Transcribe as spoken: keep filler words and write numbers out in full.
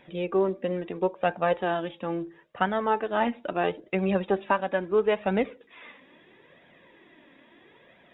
Diego und bin mit dem Rucksack weiter Richtung Panama gereist, aber ich, irgendwie habe ich das Fahrrad dann so sehr vermisst.